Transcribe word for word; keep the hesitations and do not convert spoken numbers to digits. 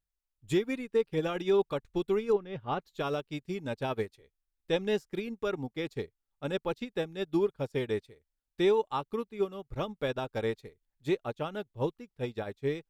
જેવી રીતે ખેલાડીઓ કઠપૂતળીઓને હાથચાલાકીથી નચાવે છે, તેમને સ્ક્રીન પર મૂકે છે અને પછી તેમને દૂર ખસેડે છે, તેઓ આકૃતિઓનો ભ્રમ પેદા કરે છે જે અચાનક ભૌતિક થઈ જાય છે